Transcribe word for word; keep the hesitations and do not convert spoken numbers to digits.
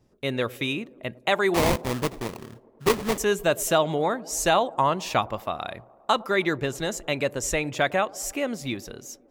in their feed and everywhere in between. Businesses that sell more sell on Shopify. Upgrade your business and get the same checkout Skims uses.